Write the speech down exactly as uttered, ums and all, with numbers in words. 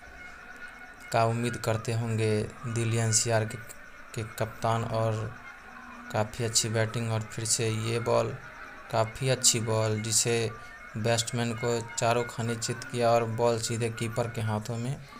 का उम्मीद करते होंगे। दिल्ली एन सी आर के, के कप्तान, और काफ़ी अच्छी बैटिंग। और फिर से ये बॉल काफ़ी अच्छी बॉल, जिसे बैट्समैन को चारों खाने चित किया और बॉल सीधे कीपर के हाथों में